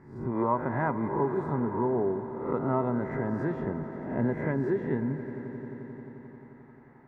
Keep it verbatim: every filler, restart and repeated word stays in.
We often have, we focus on the goal, but not on the transition. And the transition